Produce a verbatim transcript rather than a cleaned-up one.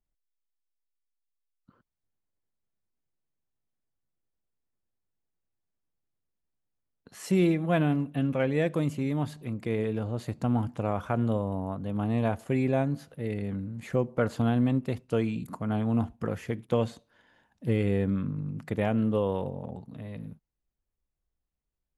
Sí, bueno, en, en realidad coincidimos en que los dos estamos trabajando de manera freelance. Eh, yo personalmente estoy con algunos proyectos eh, creando.